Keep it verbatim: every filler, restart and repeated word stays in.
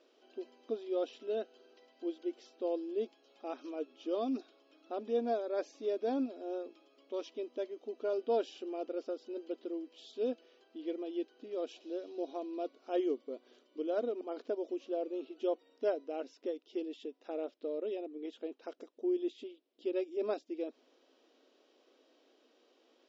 to'qqiz yoshli o'zbekistonlik Ahmadjon hamda yana Rossiyadan Toshkentdagi Ko'kaldosh madrasasini bitiruvchisi yigirma yetti yoshli Muhammad Ayub. Bular maktab o'quvchilarining hijobda darsga kelishi tarafdori, yana bunga hech qanday taqiq qo'yilishi kerak emas degan